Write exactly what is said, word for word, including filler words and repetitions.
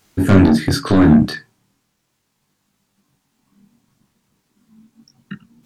defended his client.